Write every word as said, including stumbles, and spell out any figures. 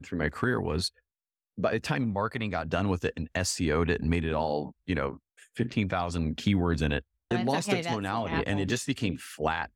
through my career was by the time marketing got done with it and S E O'd it and made it all, you know, fifteen thousand keywords in it, it lost okay, its tonality and it just became flat.